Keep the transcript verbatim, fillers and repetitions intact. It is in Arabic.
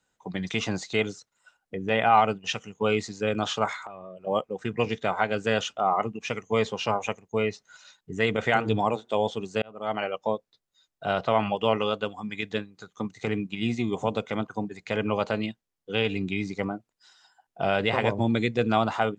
كوميونيكيشن سكيلز، ازاي اعرض بشكل كويس، ازاي نشرح آه، لو لو في بروجكت او حاجه ازاي أش- اعرضه بشكل كويس واشرحه بشكل كويس، ازاي يبقى في عندي مم. مهارات التواصل، ازاي اقدر اعمل علاقات. آه، طبعا موضوع اللغات ده مهم جدا، انت تكون بتتكلم انجليزي ويفضل كمان تكون بتتكلم لغه تانية غير الانجليزي كمان. آه، دي حاجات طبعا. مهمه جدا لو انا حابب